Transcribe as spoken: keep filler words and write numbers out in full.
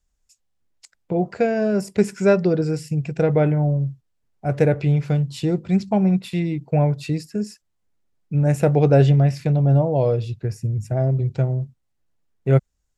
Poucas pesquisadoras assim que trabalham a terapia infantil, principalmente com autistas, nessa abordagem mais fenomenológica, assim, sabe? Então, eu